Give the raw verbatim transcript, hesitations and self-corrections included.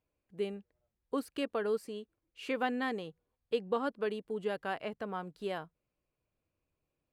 دن اس کے پڑوسی شیونّا نے ایک بہت بڑی پوجا کا اہتمام کیا۔